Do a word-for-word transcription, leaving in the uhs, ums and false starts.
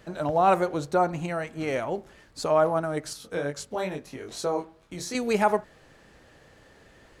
And a lot of it was done here at Yale, so I want to ex- explain it to you. So you see we have a